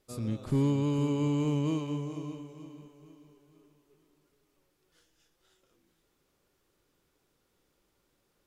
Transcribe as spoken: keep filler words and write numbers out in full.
Ku